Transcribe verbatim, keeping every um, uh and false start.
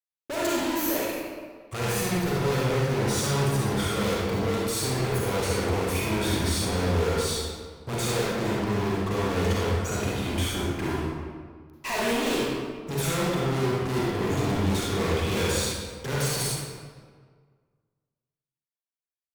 What did you say? I think that by making something clear, it signifies that one fuses some words, much like the incarnate attitudes would do. How do you mean? The fact that we are people who describe, yes, that's